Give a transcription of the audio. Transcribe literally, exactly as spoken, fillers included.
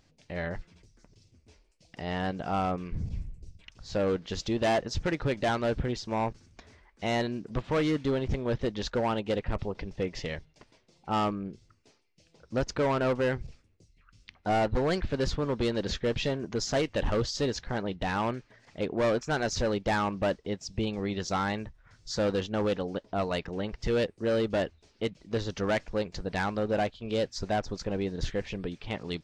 error. And um, so just do that. It's a pretty quick download, pretty small. And before you do anything with it, just go on and get a couple of configs here. Um, let's go on over. Uh, the link for this one will be in the description. The site that hosts it is currently down. It, well, it's not necessarily down, but it's being redesigned, so there's no way to li uh, like link to it really. But it there's a direct link to the download that I can get, so that's what's going to be in the description. But you can't really